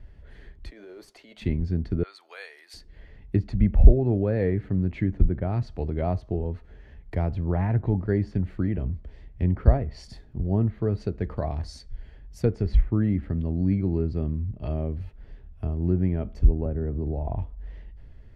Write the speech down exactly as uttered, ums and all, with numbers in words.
to those teachings and to those ways is to be pulled away from the truth of the gospel, the gospel of God's radical grace and freedom in Christ, won for us at the cross, sets us free from the legalism of uh, living up to the letter of the law.